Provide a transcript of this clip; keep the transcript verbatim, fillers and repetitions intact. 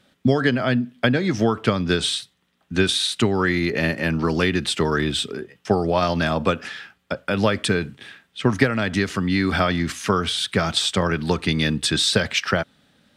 Morgan, I, I know you've worked on this this story and, and related stories for a while now, but I'd like to sort of get an idea from you how you first got started looking into sex trafficking.